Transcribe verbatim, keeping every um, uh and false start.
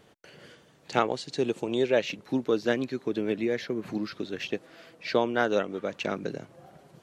تماس تلفنی رشیدپور با زنی که کد ملی‌اش را به فروش گذاشته. شام ندارم به بچه‌ام بدم.